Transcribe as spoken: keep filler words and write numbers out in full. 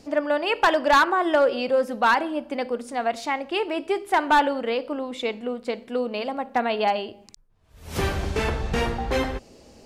కేంద్రంలోని పలు గ్రామాల్లో ఈ రోజు భారీ ఎత్తున కురిసిన వర్షానికి విద్యుత్ స్తంభాలు, రేకులు, షెడ్లు, చెట్లు నేలమట్టమయ్యాయి.